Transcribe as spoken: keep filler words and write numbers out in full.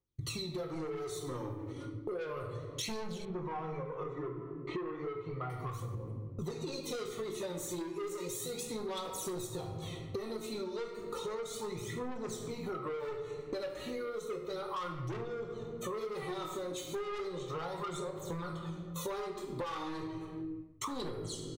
T W S mode, or changing the volume of your karaoke microphone. The E T A three ten C is a sixty watt system, and if you look closely through the speaker grill, it appears that there are dual three and a half inch, four inch drivers up front, flanked by tweeters.